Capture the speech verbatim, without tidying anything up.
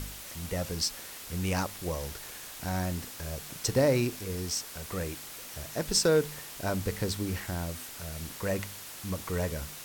endeavors in the app world. And uh, today is a great uh, episode um, because we have um, Greg McGregor